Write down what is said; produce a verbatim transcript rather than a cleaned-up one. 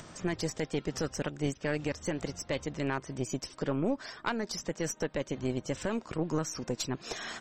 На частоте пятьсот сорок девять килогерц семь тридцать пять и двенадцать десять в Крыму, а на частоте сто пять и девять эф эм круглосуточно.